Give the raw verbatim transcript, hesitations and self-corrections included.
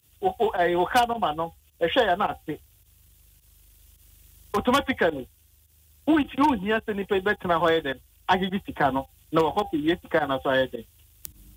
o o eh o kano mano e hwe na ate automatically unti o nia se ni pe betena ho yeden agigi sika no na wo ko ye sika na so yeden